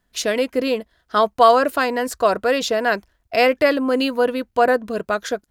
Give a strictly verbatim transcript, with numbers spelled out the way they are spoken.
क्षणिक रीण हांव पॉवर फायनान्स कॉर्पोरेशन त एअरटेल मनी वरवीं परत भरपाक शकता?